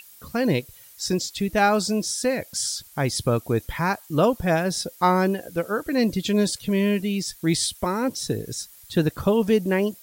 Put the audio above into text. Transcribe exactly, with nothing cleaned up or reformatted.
clinic since two thousand six. I spoke with Pat Lopez on the urban indigenous community's responses to the COVID nineteen